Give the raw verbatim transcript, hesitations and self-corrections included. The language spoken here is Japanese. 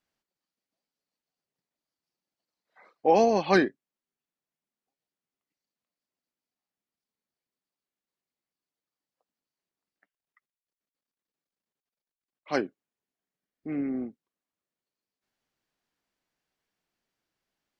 ああ、はい。はい。うん。